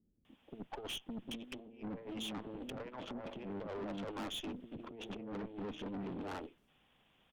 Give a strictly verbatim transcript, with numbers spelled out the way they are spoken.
costituire diciamo, un terreno forte per la formazione di queste nuove famiglie.